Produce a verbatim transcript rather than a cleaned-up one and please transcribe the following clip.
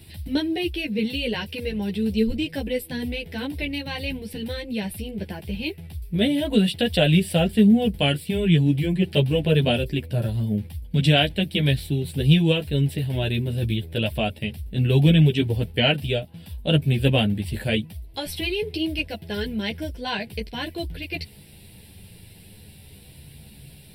मुंबई के विल्ली इलाके में मौजूद यहूदी कब्रिस्तान में काम करने वाले मुसलमान यासीन बताते हैं, मैं यहाँ गुज़श्ता चालीस साल से हूँ और पारसियों और यहूदियों की कब्रों पर इबारत लिखता रहा हूँ। मुझे आज तक ये महसूस नहीं हुआ कि उनसे हमारे मजहबी इख्तलाफात हैं। इन लोगों ने मुझे बहुत प्यार दिया और अपनी जबान भी सिखाई। ऑस्ट्रेलियन टीम के कप्तान माइकल क्लार्क इतवार को क्रिकेट